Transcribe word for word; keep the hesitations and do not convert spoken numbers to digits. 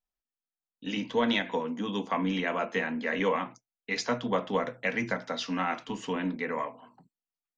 Lituaniako judu familia batean jaioa, estatubatuar herritartasuna hartu zuen geroago.